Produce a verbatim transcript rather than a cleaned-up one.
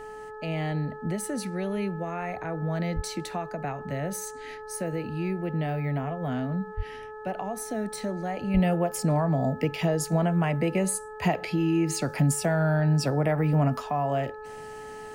And this is really why I wanted to talk about this, so that you would know you're not alone, but also to let you know what's normal, because one of my biggest pet peeves or concerns or whatever you want to call it